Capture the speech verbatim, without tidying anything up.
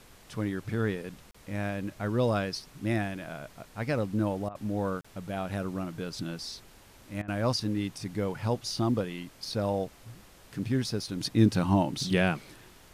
twenty-year period. And I realized, man, uh, I got to know a lot more about how to run a business. And I also need to go help somebody sell computer systems into homes. Yeah.